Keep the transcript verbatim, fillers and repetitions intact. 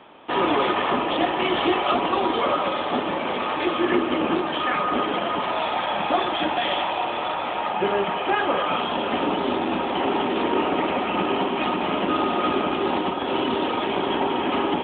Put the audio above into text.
Championship of the world. Introducing Luke Shower. From Japan, the Samurai.